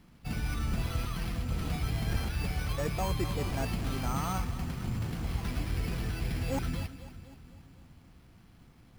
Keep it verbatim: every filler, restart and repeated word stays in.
เลยต้องสิบเอ็ดนาทีนะ